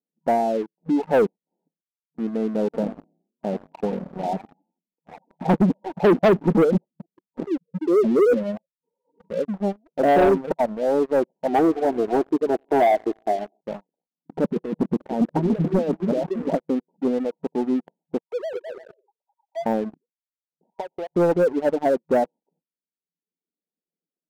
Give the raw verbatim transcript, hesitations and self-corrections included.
by two hosts. You may know them as Corey and Rob. How y'all doing? Yeah. Um, I'm always like, I'm always wondering what's he gonna pull out this time. So, kept it up at the time. I'm gonna play a session, I think, in the next couple of weeks. Um, a little bit, we haven't had a guest